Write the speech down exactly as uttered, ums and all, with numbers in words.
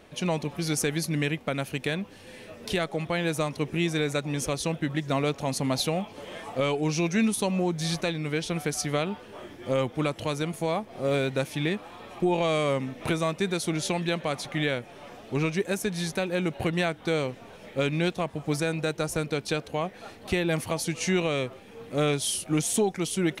C'est une entreprise de services numériques panafricaine qui accompagne les entreprises et les administrations publiques dans leur transformation. Euh, Aujourd'hui, nous sommes au Digital Innovation Festival euh, pour la troisième fois euh, d'affilée pour euh, présenter des solutions bien particulières. Aujourd'hui, S C Digital est le premier acteur euh, neutre à proposer un data center tier trois qui est l'infrastructure, euh, euh, le socle sur lequel